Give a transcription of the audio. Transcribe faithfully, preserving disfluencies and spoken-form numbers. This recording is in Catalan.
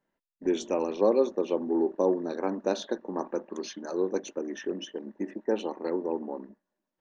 Des d'aleshores desenvolupà una gran tasca com a patrocinador d'expedicions científiques arreu del món.